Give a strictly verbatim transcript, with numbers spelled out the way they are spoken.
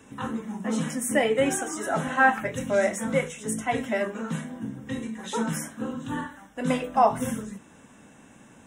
As you can see, these sausages are perfect for it. It's literally just taken oops, the meat off.